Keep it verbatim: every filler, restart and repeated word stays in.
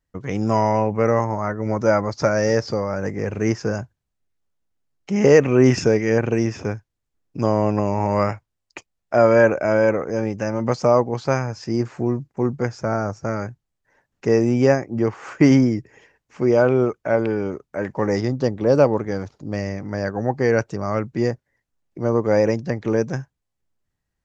Ok, no, pero joder, ¿cómo te va a pasar eso? Vale, qué risa. Qué risa, qué risa. No, no, joda. A ver, a ver, a mí también me han pasado cosas así, full, full pesadas, ¿sabes? Qué día yo fui, fui al, al, al colegio en chancleta porque me, me había como que lastimado el pie y me tocaba ir en chancleta.